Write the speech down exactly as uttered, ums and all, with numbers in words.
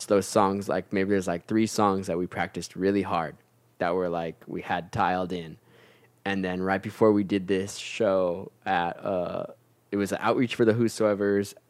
those songs, like maybe there's like three songs that we practiced really hard that were like we had dialed in. And then right before we did this show at uh it was an outreach for the Whosoevers